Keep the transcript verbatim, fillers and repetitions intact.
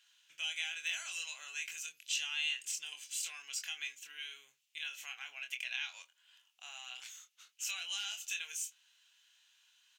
bug out of there a little early because a giant snowstorm was coming through, you know, the front. I wanted to get out. Uh, so I left, and it was